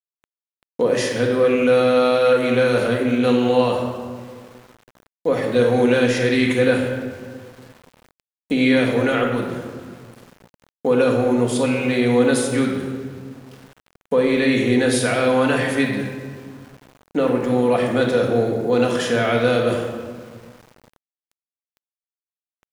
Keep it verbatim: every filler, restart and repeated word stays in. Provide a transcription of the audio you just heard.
وأشهد أن لا إله إلا الله وحده لا شريك له إياه نعبد وله نصلي ونسجد وإليه نسعى ونحفد نرجو رحمته ونخشى عذابه.